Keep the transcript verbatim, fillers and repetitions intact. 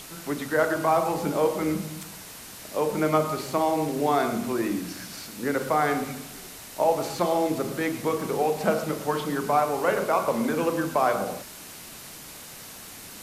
Would you grab your Bibles and open, open them up to Psalm one, please? You're going to find all the Psalms, a big book of the Old Testament portion of your Bible, right about the middle of your Bible.